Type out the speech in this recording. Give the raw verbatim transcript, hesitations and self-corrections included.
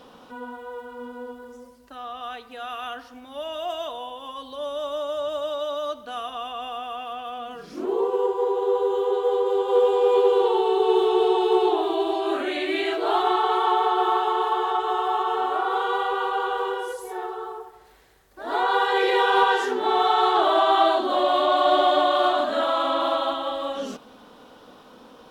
Та я ж молода, журилася, та я ж молода.